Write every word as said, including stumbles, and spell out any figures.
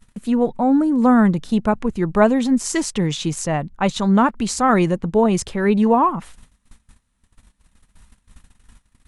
"If you will only learn to keep up with your brothers and sisters," she said, "I shall not be sorry that the boys carried you off."